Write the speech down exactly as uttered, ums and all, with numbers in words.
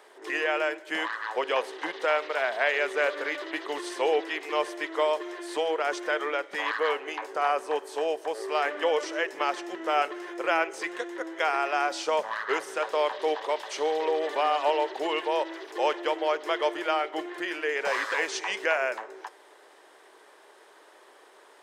Kijelentjük, hogy az ütemre helyezett ritmikus szógimnasztika szórás területéből mintázott szófoszlány gyors egymás után ránci kálása összetartó kapcsolóvá alakulva adja majd meg a világunk pilléreit, és igen,